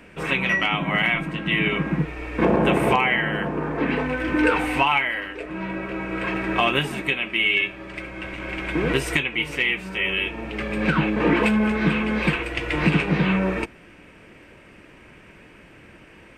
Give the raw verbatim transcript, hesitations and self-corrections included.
I was thinking about where I have to do the fire. The fire. Oh, this is gonna be. This is gonna be save stated.